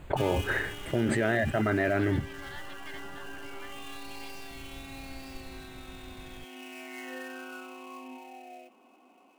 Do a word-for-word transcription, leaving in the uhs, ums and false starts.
o funciona de esa manera, ¿no?